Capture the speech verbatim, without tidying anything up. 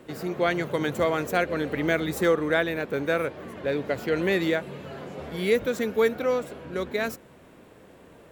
En cinco años comenzó a avanzar con el primer liceo rural en atender la educación media, y estos encuentros lo que hacen